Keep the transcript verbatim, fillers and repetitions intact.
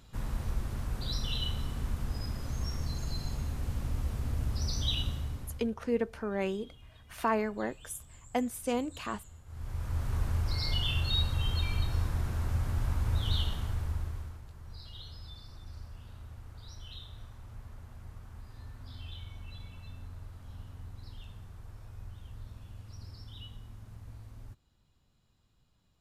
Include a parade, fireworks, and sand castles.